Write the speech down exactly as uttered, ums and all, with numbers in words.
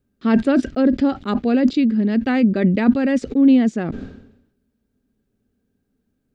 हाचोच अर्थ आपोलाची घनताय गड्ड्या परस उणी आसा.